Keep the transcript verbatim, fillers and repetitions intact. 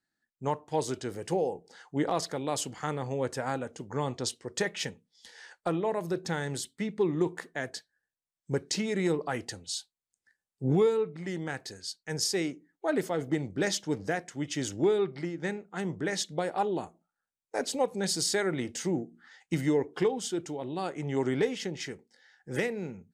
not positive at all. We ask Allah subhanahu wa ta'ala to grant us protection. A lot of the times people look at material items, worldly matters, and say, well, if I've been blessed with that which is worldly, then I'm blessed by Allah. That's not necessarily true. If you're closer to Allah in your relationship, then